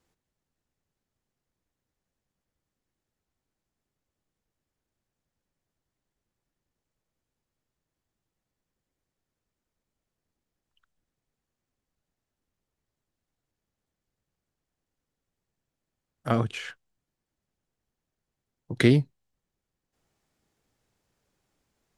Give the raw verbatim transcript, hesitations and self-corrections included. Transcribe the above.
Ouch. Ok.